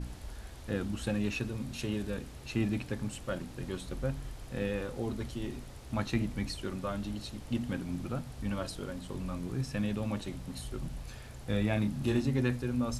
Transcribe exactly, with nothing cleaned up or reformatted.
E, bu sene yaşadığım şehirde, şehirdeki takım Süper Lig'de, Göztepe. E, oradaki maça gitmek istiyorum. Daha önce hiç gitmedim burada. Üniversite öğrencisi olduğundan dolayı. Seneye de o maça gitmek istiyorum. E, yani gelecek hedeflerim de aslında